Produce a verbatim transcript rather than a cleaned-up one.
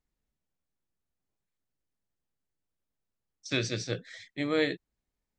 是是是，因为